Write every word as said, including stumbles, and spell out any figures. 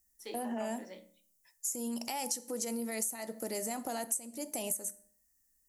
Sei comprar um Aham. presente. Sim, é, tipo, de aniversário, por exemplo, ela sempre tem essas.